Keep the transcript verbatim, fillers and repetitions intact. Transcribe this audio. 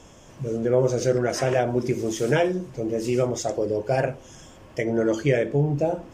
donde vamos a hacer una sala multifuncional, donde allí vamos a colocar tecnología de punta,